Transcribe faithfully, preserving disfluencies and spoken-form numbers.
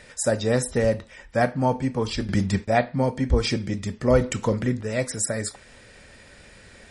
suggested that more people should be de- that more people should be deployed to complete the exercise.